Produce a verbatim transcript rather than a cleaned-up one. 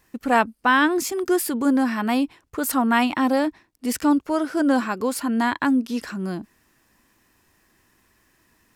फोरा बांसिन गोसो बोनो हानाय फोसावनाय आरो डिसकाउन्टफोर होनो हागौ सान्ना आं गिखाङो।